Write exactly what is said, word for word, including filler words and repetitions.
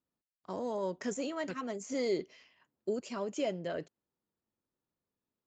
哦，可是因为他们是无条件的